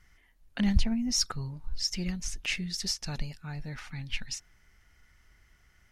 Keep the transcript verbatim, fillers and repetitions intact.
On entering the school, students choose to study either French or Spanish.